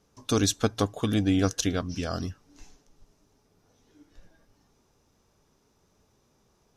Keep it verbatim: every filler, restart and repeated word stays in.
rispetto a quelli degli altri gabbiani.